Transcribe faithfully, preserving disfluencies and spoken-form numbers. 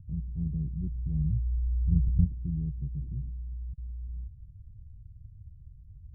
and find out which one works best for your purposes.